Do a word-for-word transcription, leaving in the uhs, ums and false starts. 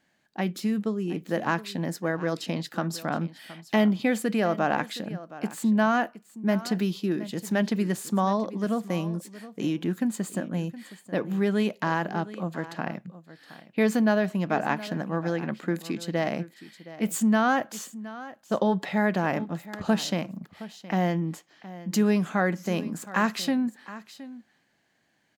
I do believe that action is where real change comes from. And here's the deal about action. It's not meant to be huge. It's meant to be the small little things that you do consistently that really add up over time. Here's another thing about action that we're really going to prove to you today. It's not the old paradigm of pushing and doing hard things. Action